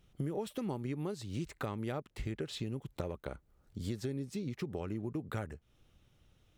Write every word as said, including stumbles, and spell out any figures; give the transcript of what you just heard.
مےٚ اوس نہٕ ممبیی منٛز یتھۍ کامیاب تھیٹر سیٖنُک توقع، یہ زٲنِتھ ز یہ چھ بالی ووڈک گڑ۔